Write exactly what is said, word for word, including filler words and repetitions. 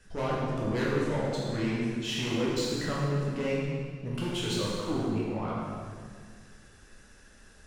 Plotting with the wherewithal to breathe, she awaits the coming of the game and keeps herself cool meanwhile.